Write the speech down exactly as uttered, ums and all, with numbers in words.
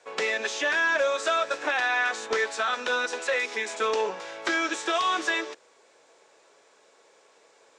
In the shadows of the past, where time doesn't take its toll, through the storms and